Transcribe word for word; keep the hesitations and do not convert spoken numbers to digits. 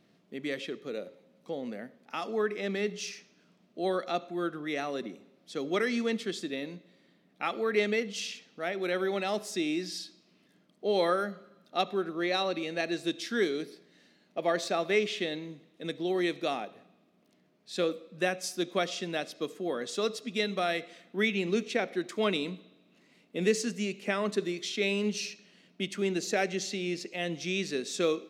Maybe I should put a colon there. Outward image or upward reality. So what are you interested in? Outward image, right? What everyone else sees, or upward reality, and that is the truth of our salvation and the glory of God. So that's the question that's before us. So let's begin by reading Luke chapter twenty. And this is the account of the exchange between the Sadducees and Jesus. So